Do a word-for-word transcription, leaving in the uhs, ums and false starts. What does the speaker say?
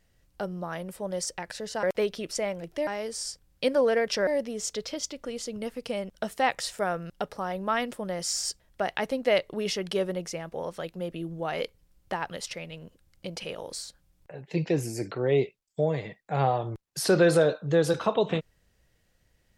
a mindfulness exercise. They keep saying, like, there's in the literature there are these statistically significant effects from applying mindfulness, but I think that we should give an example of, like, maybe what that training entails. I think this is a great point. Um, so there's a there's a couple things